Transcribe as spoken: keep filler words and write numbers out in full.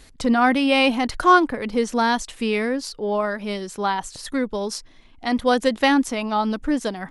Thénardier had conquered his last fears or his last scruples, and was advancing on the prisoner.